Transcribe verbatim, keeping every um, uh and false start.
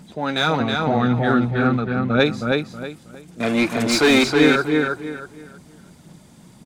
Point out on the corn here and here at the base, and you can see here.